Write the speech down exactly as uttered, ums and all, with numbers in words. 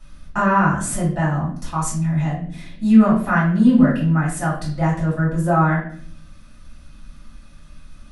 "Ah," said Belle, tossing her head, "you won't find me working myself to death over a bazaar."